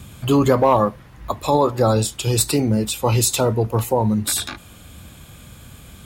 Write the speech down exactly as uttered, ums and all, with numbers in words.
Abdul-Jabbar apologized to his teammates for his terrible performance.